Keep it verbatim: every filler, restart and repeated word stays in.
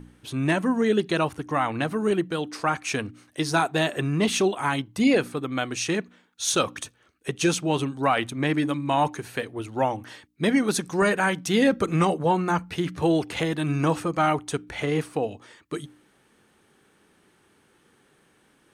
never really get off the ground, never really build traction, is that their initial idea for the membership sucked. It just wasn't right. Maybe the market fit was wrong. Maybe it was a great idea, but not one that people cared enough about to pay for. But